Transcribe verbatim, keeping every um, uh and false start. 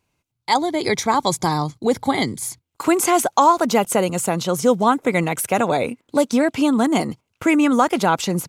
Elevate your travel style with Quince. Quince has all the jet-setting essentials you'll want for your next getaway, like European linen, premium luggage options,